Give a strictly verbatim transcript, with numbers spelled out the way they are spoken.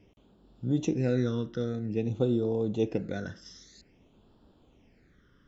Richard Eric Holttum, Jennifer Yeo, Jacob Ballas